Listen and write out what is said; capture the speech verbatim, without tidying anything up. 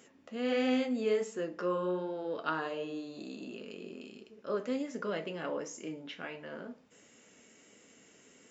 ten years ago I oh ten years ago I think I was in China